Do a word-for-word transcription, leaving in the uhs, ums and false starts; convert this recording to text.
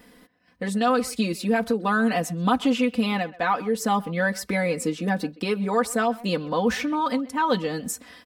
There's no excuse. You have to learn as much as you can about yourself and your experiences. You have to give yourself the emotional intelligence